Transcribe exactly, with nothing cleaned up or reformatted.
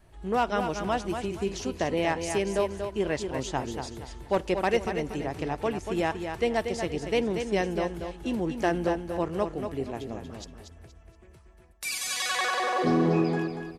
No hagamos más difícil su tarea siendo irresponsables, porque parece mentira que la policía tenga que seguir denunciando y multando por no cumplir las normas.